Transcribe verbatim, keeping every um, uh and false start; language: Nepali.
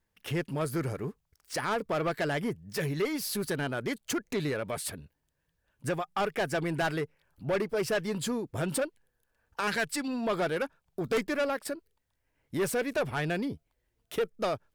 खेत मजदुरहरू चाडपर्वका लागि जहिल्यै सूचना नदिई छुट्टी लिएर बस्छन्। जब अर्का जमिनदारले बढी पैसा दिन्छु भन्छन्, आँखा चिम्म गरेर उतैतिर लाग्छन्। यसरी त भएन नि, खेत त